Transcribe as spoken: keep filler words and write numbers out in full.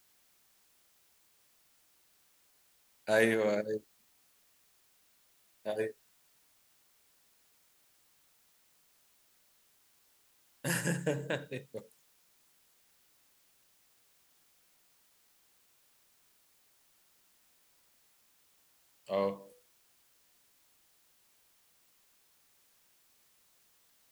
أيوه، أيوه. أيوه. أيوه. آه.